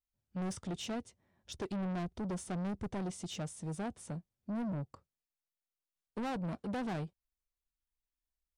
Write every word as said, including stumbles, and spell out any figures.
Но исключать, что именно оттуда со мной пытались сейчас связаться, не мог. «Ладно, давай».